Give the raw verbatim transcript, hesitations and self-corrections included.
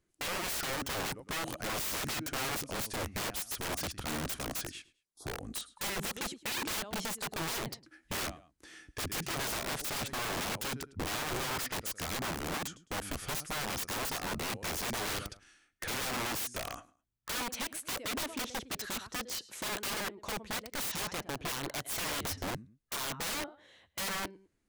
Er ist heute auch eines Editors aus dem Herbst zweitausenddreiundzwanzig vor uns. Ein wirklich unglaubliches Dokument. Ja, der Titel dieser Aufzeichnung lautet Warum statt Skandalmond und verfasst war das große Arbeit der Sehnsucht Kalamista. Ein Text, der oberflächlich betrachtet von einem komplett gescheiterten Plan erzählt. Mhm. Aber ähm,